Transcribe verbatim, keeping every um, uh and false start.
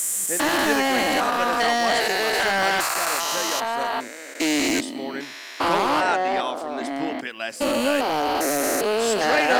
And they did a great job, but as I watched it, I just got to tell y'all something this morning. Don't lie to y'all from this pulpit last Sunday. Straight up.